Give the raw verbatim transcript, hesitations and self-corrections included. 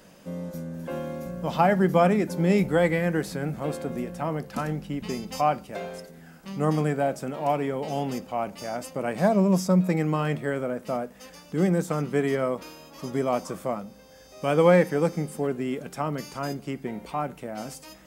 Well, hi everybody, it's me, Greg Anderson, host of the Atomic Timekeeping podcast. Normally that's an audio-only podcast, but I had a little something in mind here that I thought doing this on video would be lots of fun. By the way, if you're looking for the Atomic Timekeeping podcast,